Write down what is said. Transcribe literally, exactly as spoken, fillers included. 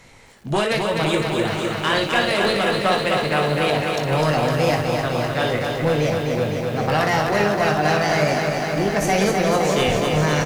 Vuelve con mayúscula. Alcalde de Huelva, Gustavo Pérez Pecado. Buenos días. Hola, buenos días. Alcalde. Muy bien, muy bien. La palabra de abuelo con la palabra de... Nunca se ha ido, pero vamos. Sí.